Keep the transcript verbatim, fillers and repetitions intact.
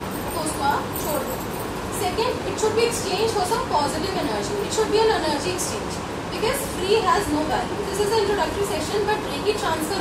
तो उसको आप छोड़ दो. Second, it should be exchanged for some positive energy. It should be an energy exchange because free has no value. This is the introductory session, but Reiki transfer